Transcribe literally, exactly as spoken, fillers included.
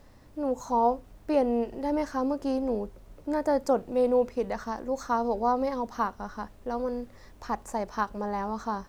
หนูขอเปลี่ยนได้ไหมคะเมื่อกี้หนูน่าจะจดเมนูผิดอะค่ะลูกค้าบอกว่าไม่เอาผักอะค่ะแล้วมันผัดใส่ผักมาแล้วอะค่ะ